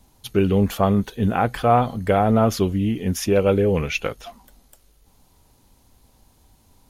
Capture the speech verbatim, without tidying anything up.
Ausbildung fand in Accra, Ghana sowie in Sierra Leone statt.